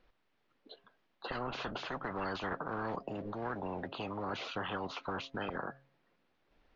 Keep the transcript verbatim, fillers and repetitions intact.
Township Supervisor Earl E. Gordon became Rochester Hills' first mayor.